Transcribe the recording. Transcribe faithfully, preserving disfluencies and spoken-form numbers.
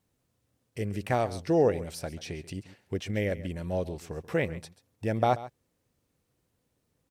In Vicar's drawing of Saliceti, which may have been a model for a print, the, amb